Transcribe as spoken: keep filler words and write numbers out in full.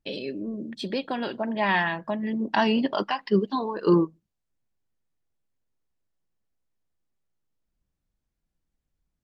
Em chỉ biết con lợn, con gà, con ấy nữa các thứ thôi. Ừ.